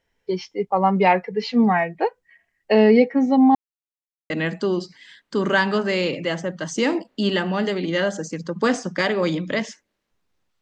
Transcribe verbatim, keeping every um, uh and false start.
geçtiği falan bir arkadaşım vardı. Ee, yakın zaman tener tus, tus rangos de, de aceptación y la moldeabilidad hacia cierto puesto, cargo y empresa.